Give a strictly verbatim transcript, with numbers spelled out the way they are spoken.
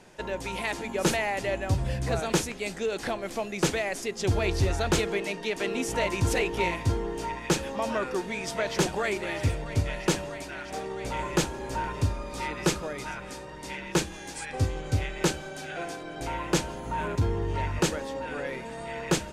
To be happy or mad at them, cause I'm seeing good coming from these bad situations. I'm giving and giving, he's steady taking. My Mercury's retrograding. Shit is crazy.